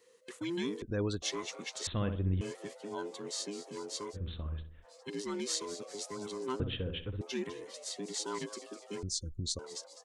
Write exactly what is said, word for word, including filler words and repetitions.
If we knew that there was a church which decided in the year fifty-one to receive the uncircumcised, it is only so because there was another church of the Judaists who decided to keep the uncircumcised.